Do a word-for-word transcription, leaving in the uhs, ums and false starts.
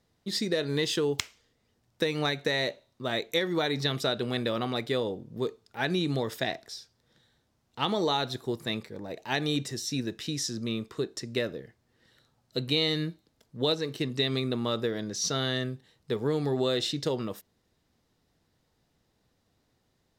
You see that initial thing like that, like everybody jumps out the window, and I'm like, yo, what? I need more facts. I'm a logical thinker. Like, I need to see the pieces being put together. Again, wasn't condemning the mother and the son. The rumor was she told him to